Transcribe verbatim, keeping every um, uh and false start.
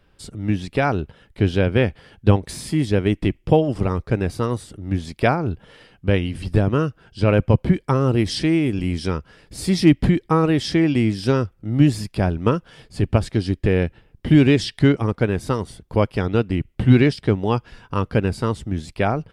musicale que j'avais. Donc, si j'avais été pauvre en connaissances musicales, bien évidemment, j'aurais pas pu enrichir les gens. Si j'ai pu enrichir les gens musicalement, c'est parce que j'étais plus riche qu'eux en connaissances. Quoi qu'il y en a des plus riches que moi en connaissances musicales,